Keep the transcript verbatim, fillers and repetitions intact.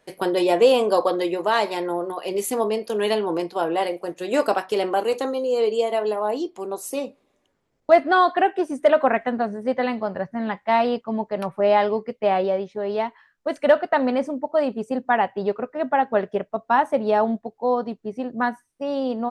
cuando ella venga o cuando yo vaya, no, no, en ese momento no era el momento de hablar, encuentro yo, capaz que la embarré también y debería haber hablado ahí, pues no sé. Pues no, creo que hiciste lo correcto, entonces si te la encontraste en la calle, como que no fue algo que te haya dicho ella, pues creo que también es un poco difícil para ti, yo creo que para cualquier papá sería un poco difícil, más si no